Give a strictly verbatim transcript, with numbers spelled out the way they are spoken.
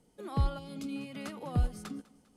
All I needed was